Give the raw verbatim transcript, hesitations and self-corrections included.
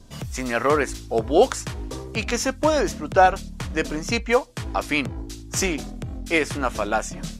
sin errores o bugs y que se puede disfrutar de principio a fin. Sí, es una falacia.